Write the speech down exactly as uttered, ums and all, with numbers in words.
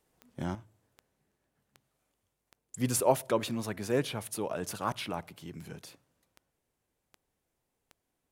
Ja? Wie das oft, glaube ich, in unserer Gesellschaft so als Ratschlag gegeben wird.